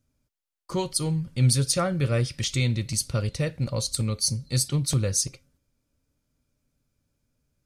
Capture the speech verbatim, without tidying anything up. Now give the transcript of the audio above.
Kurzum, im sozialen Bereich bestehende Disparitäten auszunutzen, ist unzulässig.